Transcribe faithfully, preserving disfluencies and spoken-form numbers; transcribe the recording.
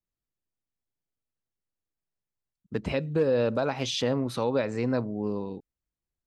بتحب بلح الشام وصوابع زينب